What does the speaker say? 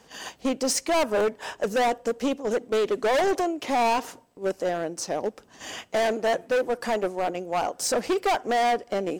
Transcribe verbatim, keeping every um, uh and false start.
he discovered that the people had made a golden calf with Aaron's help, and that they were kind of running wild. So he got mad and he